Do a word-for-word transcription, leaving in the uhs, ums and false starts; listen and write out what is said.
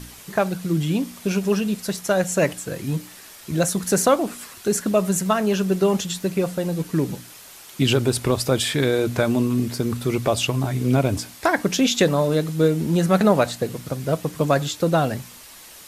ciekawych ludzi, którzy włożyli w coś całe serce i, i dla sukcesorów to jest chyba wyzwanie, żeby dołączyć do takiego fajnego klubu. I żeby sprostać temu, tym, którzy patrzą na im na ręce. Tak, oczywiście, no jakby nie zmarnować tego, prawda, poprowadzić to dalej.